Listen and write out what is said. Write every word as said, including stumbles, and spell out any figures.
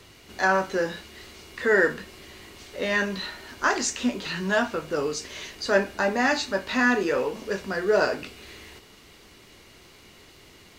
out at the curb, and I just can't get enough of those. So I, I matched my patio with my rug.